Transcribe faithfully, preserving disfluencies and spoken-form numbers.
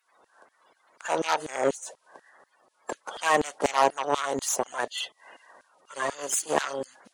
I love Earth, the planet that I maligned so much when I was young